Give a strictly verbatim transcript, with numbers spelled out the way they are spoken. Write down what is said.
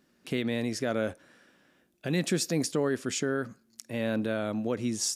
came in. He's got a an interesting story for sure, and um, what he's